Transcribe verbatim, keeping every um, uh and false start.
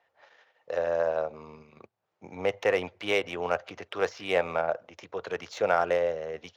Ehm, mettere in piedi un'architettura SIEM di tipo tradizionale ri